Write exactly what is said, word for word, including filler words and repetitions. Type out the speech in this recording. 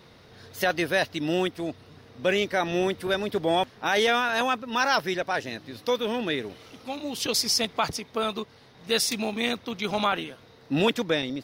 se adverte muito, brinca muito, é muito bom. Aí é uma, é uma maravilha para a gente, todo romeiro. E como o senhor se sente participando desse momento de romaria? Muito bem,